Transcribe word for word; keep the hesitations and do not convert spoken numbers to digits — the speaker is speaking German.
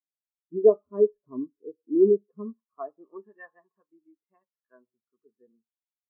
Dieser Preiskampf ist nur mit Kampfpreisen unter der Rentabilitätsgrenze zu gewinnen.